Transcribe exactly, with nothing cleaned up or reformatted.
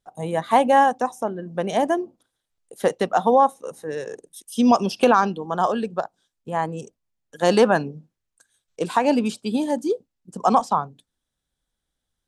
هي حاجة تحصل للبني آدم فتبقى هو ف في في م مشكلة عنده، ما أنا هاقول لِك بقى، يعني غالبًا الحاجة اللي بيشتهيها دي بتبقى ناقصة عنده.